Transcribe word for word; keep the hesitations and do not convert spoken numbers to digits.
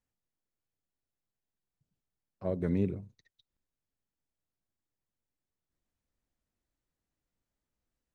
اه جميلة.